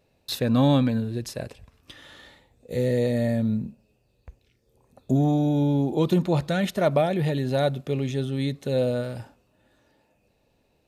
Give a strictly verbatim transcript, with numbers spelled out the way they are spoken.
fenômenos, etcétera. É... O outro importante trabalho realizado pelo jesuíta